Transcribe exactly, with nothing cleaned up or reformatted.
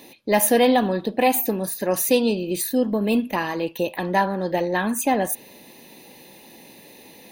La sorella molto presto mostrò segni di disturbo mentale che andavano dall'ansia alla